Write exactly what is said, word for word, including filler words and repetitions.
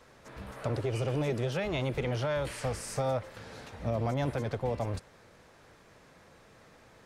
Там такие взрывные движения, они перемежаются с э, моментами такого там